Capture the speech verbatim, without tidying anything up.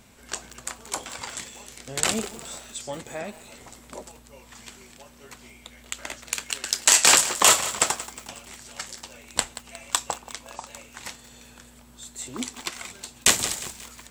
Alright, that's one pack. That's two.